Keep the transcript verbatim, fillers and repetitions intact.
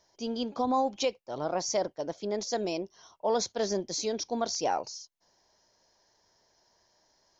tinguin com a objecte la recerca de finançament o les presentacions comercials.